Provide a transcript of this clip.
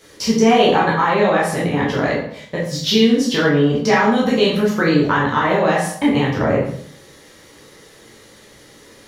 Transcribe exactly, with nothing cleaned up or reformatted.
Today on iOS and Android. That's June's Journey. Download the game for free on iOS and Android.